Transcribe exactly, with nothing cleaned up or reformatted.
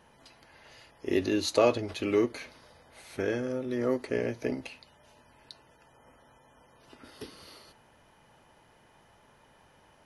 It is starting to look fairly okay, I think.